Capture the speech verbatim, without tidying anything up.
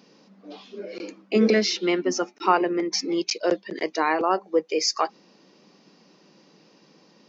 English Members of Parliament need to open a dialogue with their Scottish